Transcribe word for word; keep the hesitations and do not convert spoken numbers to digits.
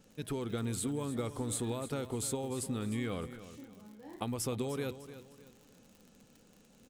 të organizuar nga Konsullata e Kosovës në New York. Ambasadorja